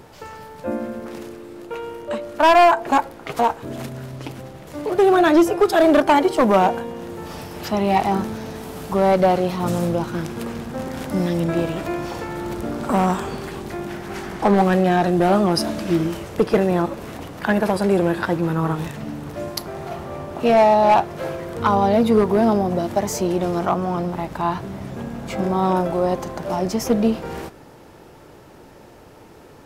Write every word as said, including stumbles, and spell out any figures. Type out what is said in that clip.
Eh, Rara, Rara, Rara. Udah gimana aja sih? Gue cariin dari tadi coba. Sorry ya, El. Gue dari halaman belakang. Menangin diri. Ah, uh, omongannya Ren Bella nggak usah dipikirin, El. Kan kita tahu sendiri mereka kayak gimana orangnya. Ya, awalnya juga gue nggak mau baper sih denger omongan mereka. Cuma gue tetap aja sedih.